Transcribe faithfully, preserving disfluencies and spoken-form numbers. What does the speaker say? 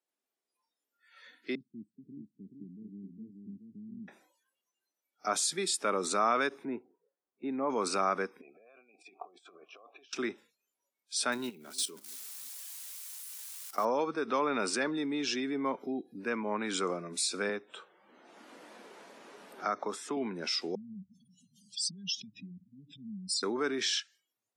A svi starozavetni i novozavetni vernici koji su već otišli, sa njima su. A ovdje dole na zemlji mi živimo u demonizovanom svetu. Ako sumnjaš u ovo, sve što ti je potrebno se uveriš